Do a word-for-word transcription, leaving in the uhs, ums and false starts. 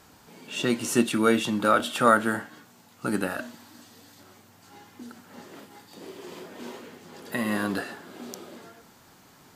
Shaky situation, Dodge Charger. Look at that. And